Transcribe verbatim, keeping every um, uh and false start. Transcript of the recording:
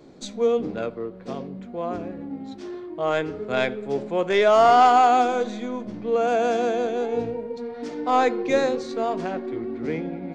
will never come twice. I'm thankful for the hours you've blessed. I guess I'll have to dream